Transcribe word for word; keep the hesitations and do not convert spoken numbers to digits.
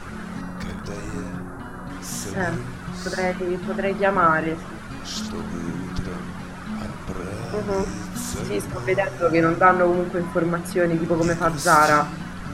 Eh, potrei, potrei chiamare. Uh-huh. Sì, sto vedendo che non danno comunque informazioni tipo come fa Zara.